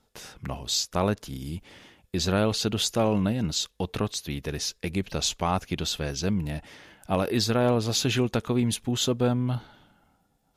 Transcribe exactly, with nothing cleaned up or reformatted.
mnoho staletí Izrael se dostal nejen z otroctví, tedy z Egypta zpátky do své země, ale Izrael zase žil takovým způsobem,